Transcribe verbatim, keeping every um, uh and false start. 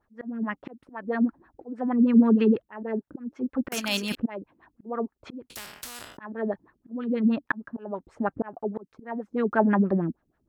जोङो खेबसेबाजों जोंनि मुलि आरो खोमसि फोथायनायनिफ्राय बर'थि आरो मुलिनि आंखालाव फिसाफ्रा अबथिरा जिउ गारनांदोंमोन।